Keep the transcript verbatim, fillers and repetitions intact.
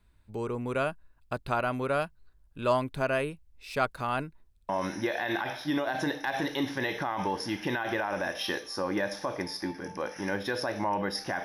Boromura, Atharamura, Longtharai, Shakan. Um, yeah, and I, you know, that's an that's an infinite combo, so you cannot get out of that shit. So yeah, it's fucking stupid, but you know, it's just like Marvel versus. Capcom.